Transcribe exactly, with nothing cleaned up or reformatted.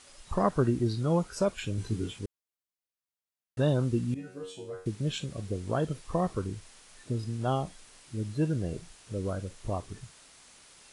Property is no exception to this rule. Then the universal recognition of the right of property does not legitimate the right of property.